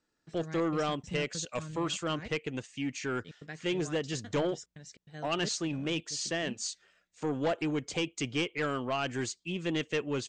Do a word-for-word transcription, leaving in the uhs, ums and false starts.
third round picks, a first round pick in the future, things that just don't honestly make sense for what it would take to get Aaron Rodgers, even if it was